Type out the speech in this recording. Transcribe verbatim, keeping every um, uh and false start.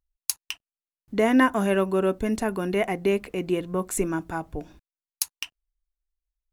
Diana ohero goro pentagonde adek e dier boksi ma papo.